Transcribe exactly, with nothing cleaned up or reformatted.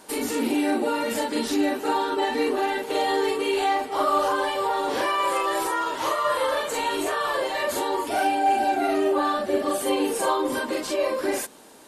Did you hear words of the cheer from everywhere, filling the air? Oh, hi, oh, hey, let's dance, all in our tones, gaily the ring while people sing songs of the cheer. Chris